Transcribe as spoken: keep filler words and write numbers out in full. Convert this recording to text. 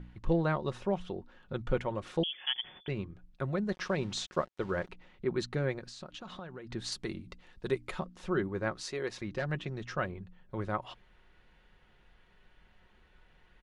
He pulled out the throttle and put on a full steam, and when the train struck the wreck, it was going at such a high rate of speed that it cut through without seriously damaging the train and without